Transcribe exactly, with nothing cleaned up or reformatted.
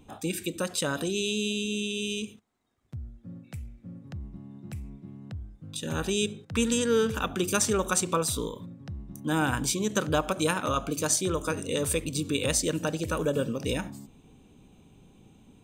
aktif, kita cari cari pilih aplikasi lokasi palsu. Nah, di sini terdapat ya aplikasi lokasi eh, fake G P S yang tadi kita udah download ya.